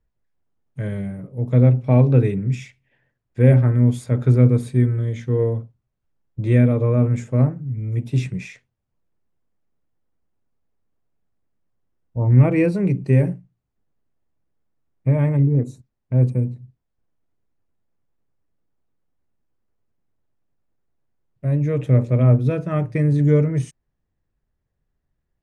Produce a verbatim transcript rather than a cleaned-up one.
Ee, o kadar pahalı da değilmiş. Ve hani o Sakız Adası'ymış, o diğer adalarmış falan müthişmiş. Onlar yazın gitti ya. He, aynen biraz. Evet, evet. Bence o taraflar abi. Zaten Akdeniz'i görmüş.